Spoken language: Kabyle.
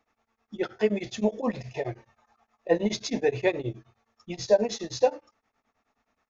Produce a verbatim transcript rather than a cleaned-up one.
yeqqim yettmuqul-d kan, allen-is d tiberkanin, yelsa iselsa